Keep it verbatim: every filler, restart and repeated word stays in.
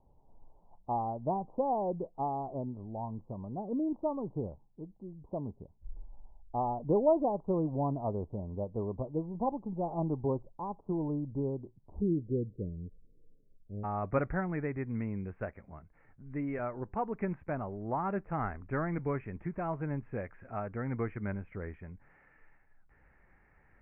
Uh, that said, uh, and long summer night, I mean, summer's here. It, it, summer's here. Uh, there was actually one other thing that the, Repu- the Republicans under Bush actually did two good things. Uh, but apparently they didn't mean the second one. The uh, Republicans spent a lot of time during the Bush, in two thousand six, uh, during the Bush administration,